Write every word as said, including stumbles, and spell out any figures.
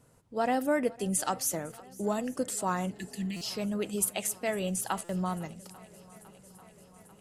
Whatever the things observed, one could find a connection with his experience of the moment.